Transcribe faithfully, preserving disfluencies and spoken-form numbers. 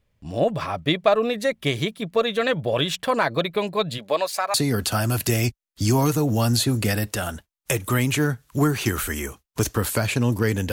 ମୁଁ ଭାବିପାରୁନି ଯେ କେହି କିପରି ଜଣେ ବରିଷ୍ଠ ନାଗରିକଙ୍କ ଜୀବନ ସାରା your time of day, you're the ones who get it done. At Grainger, we're here for you with professional grade